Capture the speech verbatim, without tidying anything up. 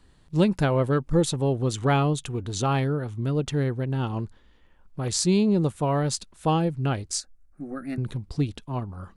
At length, however, Perceval was roused to a desire of military renown by seeing in the forest five knights who were in complete armor.